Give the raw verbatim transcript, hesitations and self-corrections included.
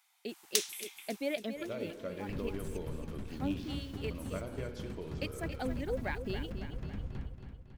It, it's a bit of everything. Like it's funky. It's it's like a little rappy.